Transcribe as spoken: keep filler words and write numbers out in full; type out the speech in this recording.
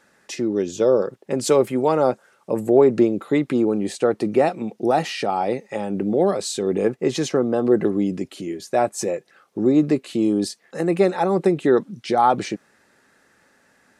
too reserved. And so if you want to avoid being creepy when you start to get less shy and more assertive, is just remember to read the cues. That's it. Read the cues. And again, I don't think your job should